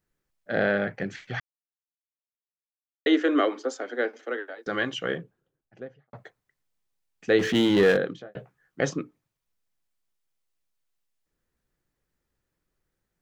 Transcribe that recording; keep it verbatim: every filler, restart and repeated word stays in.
آآ كان في ح أي فيلم أو مسلسل على فكرة تتفرّج عليه زمان شوية، هتلاقي في حبكة، هتلاقي في مش عارف باحس إن